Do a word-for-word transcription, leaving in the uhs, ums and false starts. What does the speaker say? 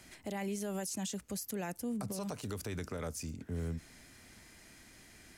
realizować naszych postulatów. A bo... co takiego w tej deklaracji y,